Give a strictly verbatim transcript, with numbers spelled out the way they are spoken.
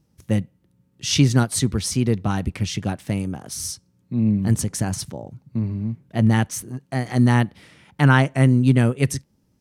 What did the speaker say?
that she's not superseded by because she got famous mm. and successful. Mm-hmm. And that's, and that, and I, and you know, it's